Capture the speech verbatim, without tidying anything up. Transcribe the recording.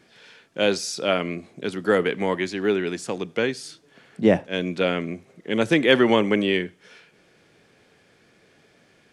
as um, as we grow a bit more, gives you a really, really solid base. Yeah. And um, and I think everyone, when you